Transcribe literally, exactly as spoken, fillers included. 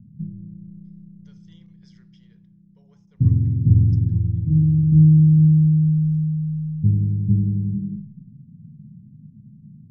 The theme is repeated, but with the broken chords accompanying the melody.